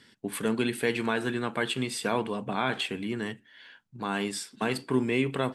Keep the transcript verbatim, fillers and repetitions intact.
O frango ele fede mais ali na parte inicial do abate ali, né? Mas mais pro meio pra